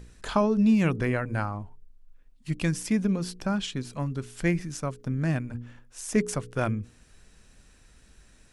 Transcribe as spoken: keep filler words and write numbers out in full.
How near they are now! You can see the mustaches on the faces of the men, six of them.